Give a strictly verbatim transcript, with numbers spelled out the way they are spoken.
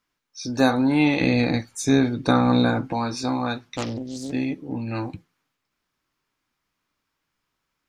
Ce dernier est actif dans la boisson alcoolisée ou non.